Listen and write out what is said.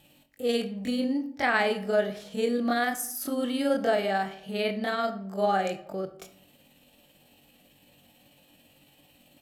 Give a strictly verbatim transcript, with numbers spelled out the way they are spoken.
एक दिन टाइगर हिलमा सूर्योदय हेर्न गएको थिएँ।